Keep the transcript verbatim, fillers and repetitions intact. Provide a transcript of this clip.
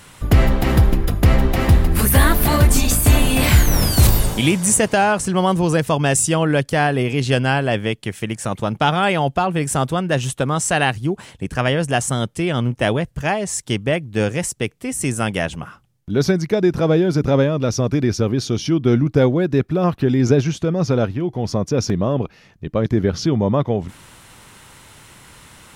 Vos infos d'ici. Il est dix-sept heures, c'est le moment de vos informations locales et régionales avec Félix-Antoine Parent. Et on parle, Félix-Antoine, d'ajustements salariaux. Les travailleuses de la santé en Outaouais pressent Québec de respecter ses engagements. Le syndicat des travailleuses et travailleurs de la santé et des services sociaux de l'Outaouais déplore que les ajustements salariaux consentis à ses membres n'aient pas été versés au moment convenu.